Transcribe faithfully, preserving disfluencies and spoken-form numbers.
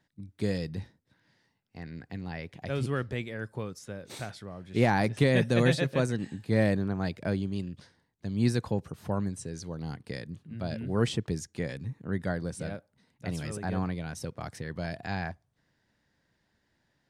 good. And and like those I, were big air quotes that Pastor Bob just yeah used. Good. The worship wasn't good, and I'm like, oh, you mean the musical performances were not good, mm-hmm. but worship is good regardless yep, of. Anyways, really I don't want to get on a soapbox here, but uh,